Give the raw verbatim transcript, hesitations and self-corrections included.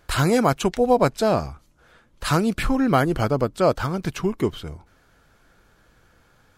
당에 맞춰 뽑아봤자 당이 표를 많이 받아봤자 당한테 좋을 게 없어요.